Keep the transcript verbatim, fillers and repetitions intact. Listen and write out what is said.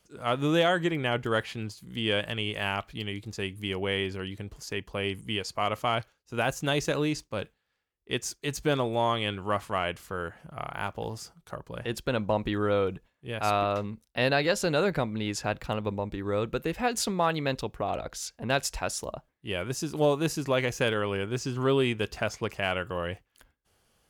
Uh, they are getting now directions via any app. You know, you can say via Waze, or you can say play via Spotify. So that's nice at least, but it's it's been a long and rough ride for uh, Apple's CarPlay. It's been a bumpy road. Yes. Um, and I guess another company's had kind of a bumpy road, but they've had some monumental products, and that's Tesla. Yeah, this is, well, this is, like I said earlier, this is really the Tesla category.